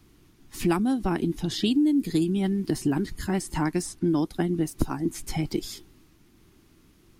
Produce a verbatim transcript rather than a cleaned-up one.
Flamme war in verschiedenen Gremien des Landkreistages Nordrhein-Westfalens tätig.